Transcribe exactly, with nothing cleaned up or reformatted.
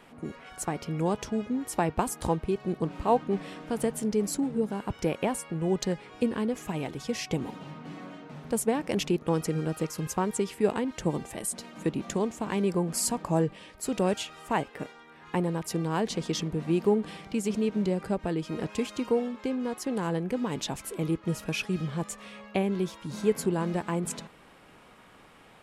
Zwei Tenortuben, zwei Basstrompeten und Pauken versetzen den Zuhörer ab der ersten Note in eine feierliche Stimmung. Das Werk entsteht neunzehnhundertsechsundzwanzig für ein Turnfest, für die Turnvereinigung Sokol, zu Deutsch Falke, einer national-tschechischen Bewegung, die sich neben der körperlichen Ertüchtigung dem nationalen Gemeinschaftserlebnis verschrieben hat, ähnlich wie hierzulande einst